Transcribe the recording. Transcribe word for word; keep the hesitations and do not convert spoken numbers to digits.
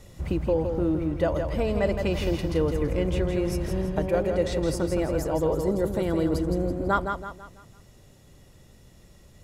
People who you dealt with pain medication to deal with your injuries. A drug addiction was something that was, although it was in your family, was not